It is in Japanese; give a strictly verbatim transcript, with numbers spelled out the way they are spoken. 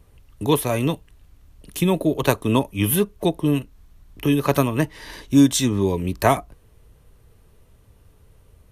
ごさいのキノコオタクのゆずっこくんという方のね、YouTube を見た